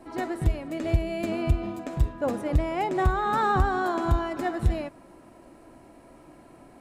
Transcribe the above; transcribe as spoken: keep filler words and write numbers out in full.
जब से मिले तो से नैना